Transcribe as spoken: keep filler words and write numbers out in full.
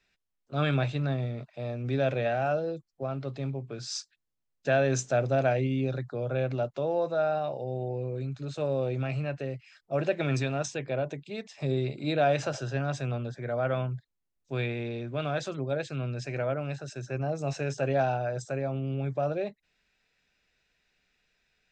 No me imagino en, en vida real cuánto tiempo pues te ha de tardar ahí recorrerla toda o incluso imagínate, ahorita que mencionaste Karate Kid, eh, ir a esas escenas en donde se grabaron, pues bueno, a esos lugares en donde se grabaron esas escenas, no sé, estaría, estaría muy padre.